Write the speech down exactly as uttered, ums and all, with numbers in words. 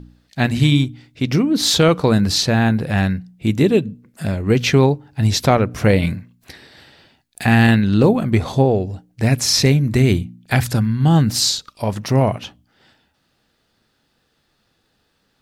And he, he drew a circle in the sand, and he did a, a ritual, and he started praying. And lo and behold, that same day, after months of drought,